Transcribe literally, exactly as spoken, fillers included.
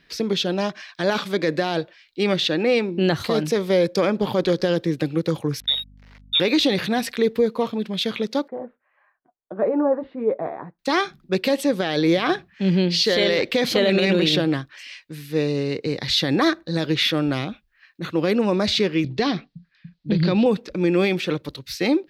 עושים בשנה הלך וגדל עם השנים, נכון. קצב תואם פחות או יותר את הזדקנות האוכלוסייה. רגע שנכנס כלי ייפוי הכוח מתמשך לתוקף, ראינו איזושהי האטה בקצב העלייה mm-hmm. של, של כיף המינויים בשנה. והשנה לראשונה, אנחנו ראינו ממש ירידה בכמות המינויים של אפוטרופוסים,